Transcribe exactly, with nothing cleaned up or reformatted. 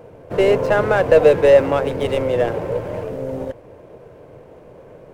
چند مرتبه به ماهیگیری میرم.